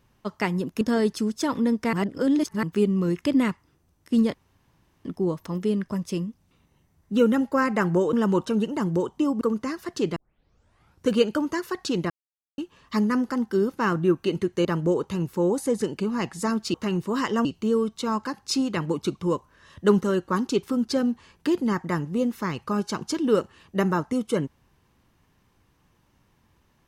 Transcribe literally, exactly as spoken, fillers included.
cả nhiệm kỳ thời chú trọng nâng cao ứng lịch giảng viên mới kết nạp, ghi nhận của phóng viên Quang Chính. Nhiều năm qua, Đảng bộ là một trong những đảng bộ tiêu biểu công tác phát triển đảng. Thực hiện công tác phát triển đảng, hàng năm căn cứ vào điều kiện thực tế, Đảng bộ thành phố xây dựng kế hoạch giao chỉ thành phố Hạ Long chỉ tiêu cho các chi đảng bộ trực thuộc, đồng thời quán triệt phương châm kết nạp đảng viên phải coi trọng chất lượng, đảm bảo tiêu chuẩn.